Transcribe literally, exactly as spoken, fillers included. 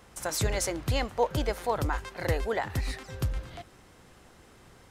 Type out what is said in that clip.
estaciones en tiempo y de forma regular.